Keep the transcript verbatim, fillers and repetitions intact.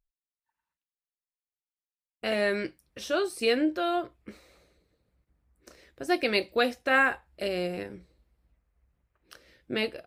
Em, yo siento. Pasa que me cuesta. eh, me,